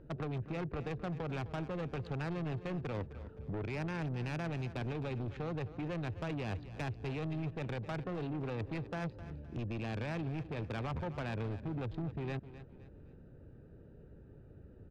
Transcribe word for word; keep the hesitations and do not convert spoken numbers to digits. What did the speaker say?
provincial protestan por la falta de personal en el centro. Burriana, Almenara, Benicarló y Baidusó despiden las fallas. Castellón inicia el reparto del libro de fiestas y Villarreal inicia el trabajo para reducir los incidentes.